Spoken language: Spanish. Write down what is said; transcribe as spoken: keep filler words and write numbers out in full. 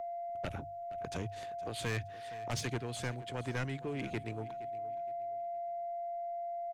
¿cachai? Entonces hace que todo sea mucho más dinámico y que ningún